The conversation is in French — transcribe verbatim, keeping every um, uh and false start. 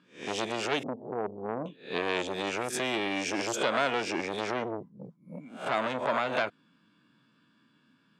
J'ai déjà été produit. Euh, j'ai déjà, tu sais, justement, là, j'ai déjà eu quand même pas mal d'argent.